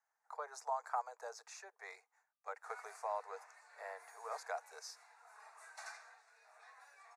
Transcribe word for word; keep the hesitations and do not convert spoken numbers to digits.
Quite as long comment as it should be, but quickly followed with, "And who else got this?"